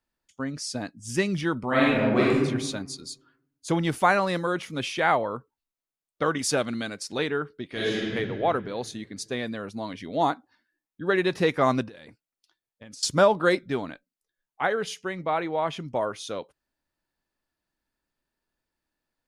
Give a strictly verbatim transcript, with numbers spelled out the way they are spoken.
spring scent zings your brain and awakens your senses. So when you finally emerge from the shower thirty-seven minutes later, because you paid the water bill so you can stay in there as long as you want, you're ready to take on the day and smell great doing it. Irish Spring Body Wash and Bar Soap.